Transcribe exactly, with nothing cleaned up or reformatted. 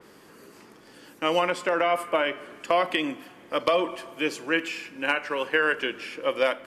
Now, I want to start off by talking about this rich natural heritage of that